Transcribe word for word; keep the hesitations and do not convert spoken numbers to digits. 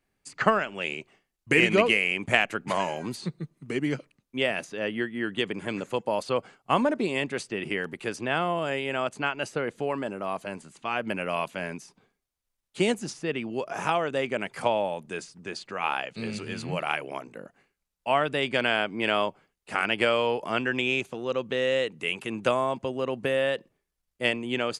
currently Baby in goat. the game, Patrick Mahomes. Baby goat. Yes, uh, you're you're giving him the football. So I'm going to be interested here because now, uh, you know, it's not necessarily four-minute offense. It's five-minute offense. Kansas City, wh- how are they going to call this this drive is, mm-hmm. is what I wonder. Are they going to, you know, kind of go underneath a little bit, dink and dump a little bit? And, you know,